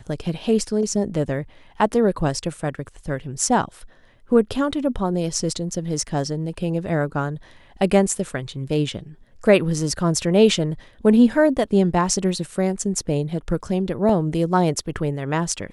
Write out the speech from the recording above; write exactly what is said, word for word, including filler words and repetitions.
had hastily sent thither at the request of Frederick the Third himself, who had counted upon the assistance of his cousin, the King of Aragon, against the French invasion. Great was his consternation when he heard that the ambassadors of France and Spain had proclaimed at Rome the alliance between their masters.